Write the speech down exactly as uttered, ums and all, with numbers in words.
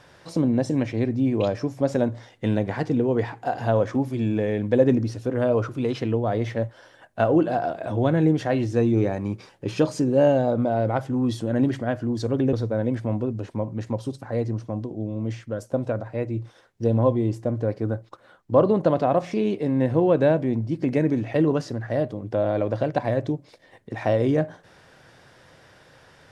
شخص من الناس المشاهير دي، واشوف مثلا النجاحات اللي هو بيحققها، واشوف ال- البلاد اللي بيسافرها، واشوف العيشه اللي هو عايشها، اقول أ- أ- هو انا ليه مش عايش زيه يعني؟ الشخص ده ما- معاه فلوس وانا ليه مش معايا فلوس؟ الراجل ده بسيط، انا ليه مش منبسط، مش م- مش مبسوط في حياتي، مش منبسط ومش بستمتع بحياتي زي ما هو بيستمتع كده؟ برضه انت ما تعرفش ان هو ده بيديك الجانب الحلو بس من حياته. انت لو دخلت حياته الحقيقيه